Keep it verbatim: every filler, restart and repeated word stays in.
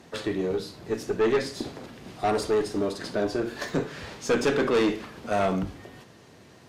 Studios. It's the biggest. Honestly, it's the most expensive. So typically, um,